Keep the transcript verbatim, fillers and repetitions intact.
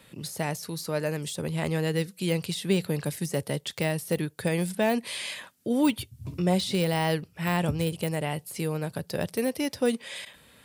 száz húsz oldal, nem is tudom, hogy hány oldal, de ilyen kis vékonyka füzetecske-szerű könyvben úgy mesél el három-négy generációnak a történetét, hogy